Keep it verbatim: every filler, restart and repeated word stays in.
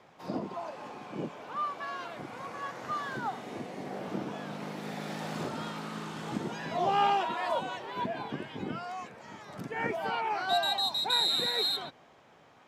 Jason! Hey, Jason!